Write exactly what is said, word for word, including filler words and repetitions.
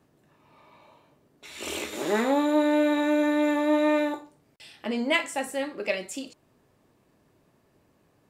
And in next lesson, we're going to teach